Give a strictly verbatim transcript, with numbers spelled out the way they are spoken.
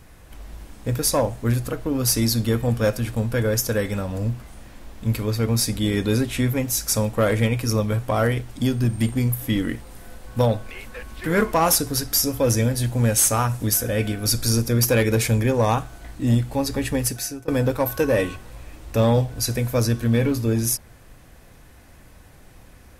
E aí pessoal, hoje eu trago para vocês o guia completo de como pegar o easter egg na mão, em que você vai conseguir dois achievements, que são o Cryogenic Slumber Party e o The Big Bang Theory. Bom, o primeiro passo que você precisa fazer antes de começar o easter egg, você precisa ter o easter egg da Shangri-La e consequentemente você precisa também da Call of the Dead. Então você tem que fazer primeiro os dois.